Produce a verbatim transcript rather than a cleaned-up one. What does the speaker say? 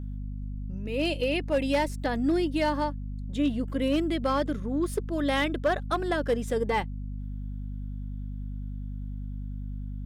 में एह् पढ़ियै सटन्न होई गेआ हा जे यूक्रेन दे बाद रूस पोलैंड पर हमला करी सकदा ऐ।